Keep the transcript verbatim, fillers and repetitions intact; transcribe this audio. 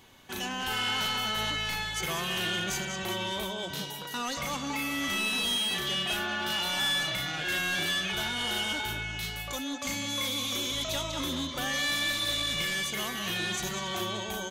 ស្រងស្រោបឲ្យអស់ចិន្តាចិន្តាគុនធាចំបីស្រងស្រោ